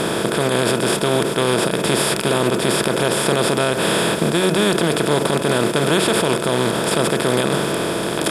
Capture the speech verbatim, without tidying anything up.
kungariket är stort och så här, Tyskland och tyska pressen och sådär. Du, du är ute mycket på kontinenten. Bryr sig folk om svenska kungen?